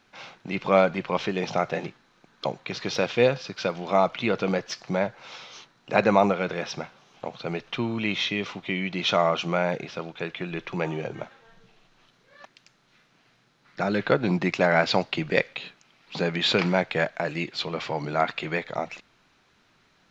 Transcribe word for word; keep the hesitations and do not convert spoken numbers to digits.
des, pro, des profils instantanés. Donc, qu'est-ce que ça fait? C'est que ça vous remplit automatiquement la demande de redressement. Donc, ça met tous les chiffres où il y a eu des changements et ça vous calcule le tout manuellement. Dans le cas d'une déclaration Québec, vous avez seulement qu'à aller sur le formulaire Québec en cliquant.